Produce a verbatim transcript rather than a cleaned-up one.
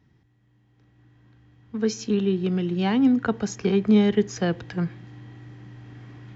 василий емельяненко последние рецепты